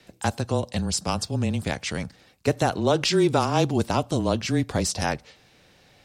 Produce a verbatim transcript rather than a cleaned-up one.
ethical, and responsible manufacturing. Get that luxury vibe without the luxury price tag.